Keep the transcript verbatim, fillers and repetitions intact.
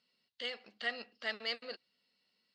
تم تم تمام ال